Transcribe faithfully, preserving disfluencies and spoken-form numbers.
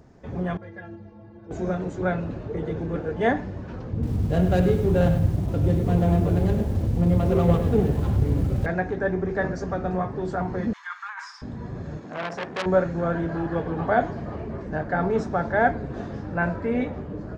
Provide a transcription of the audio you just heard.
menyampaikan usulan-usulan P J Gubernurnya, dan tadi sudah terjadi pandangan-pandangan mengenai masalah waktu. Karena kita diberikan kesempatan waktu sampai tiga belas September dua ribu dua puluh empat, nah kami sepakat nanti